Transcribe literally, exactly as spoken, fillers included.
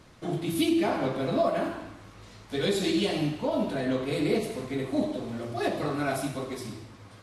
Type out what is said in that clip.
justifica, lo perdona, pero eso iría en contra de lo que Él es, porque Él es justo, no lo puedes perdonar así porque sí.